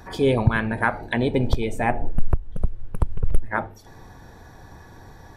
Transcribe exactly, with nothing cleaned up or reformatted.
K ของมันนะครับอันนี้เป็น เค แซด นะครับ